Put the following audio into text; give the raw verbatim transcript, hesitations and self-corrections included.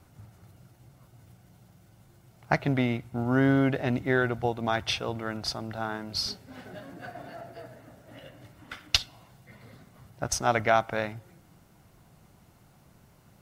I can be rude and irritable to my children sometimes. That's not agape.